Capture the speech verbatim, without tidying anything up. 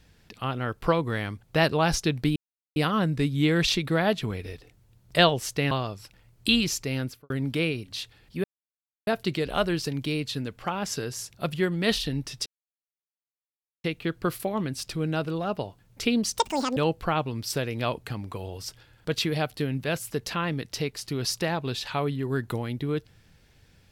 on our program that lasted beyond the year she graduated. L stands for love. E stands for engage. You have to get others engaged in the process of your mission to t- take your performance to another level. Teams typically have no problem setting outcome goals, but you have to invest the time it takes to establish how you are going to